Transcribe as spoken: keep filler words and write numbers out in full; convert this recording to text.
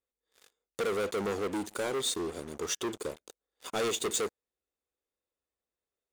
Prvé to mohlo být Karlsruhe nebo Stuttgart. A ještě před